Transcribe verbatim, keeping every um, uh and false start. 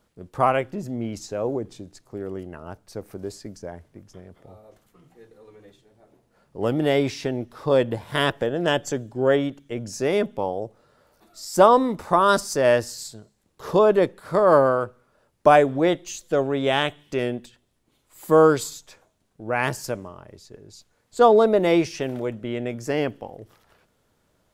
The product is miso, which it's clearly not. So for this exact example. Uh, could elimination happen? Elimination could happen, and that's a great example. Some process could occur by which the reactant first racemizes. So elimination would be an example.